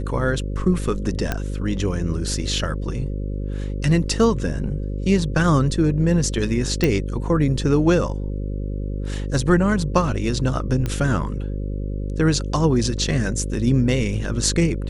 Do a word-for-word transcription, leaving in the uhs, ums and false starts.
requires proof of the death, rejoined Lucy sharply. And until then, he is bound to administer the estate according to the will. As Bernard's body has not been found, there is always a chance that he may have escaped.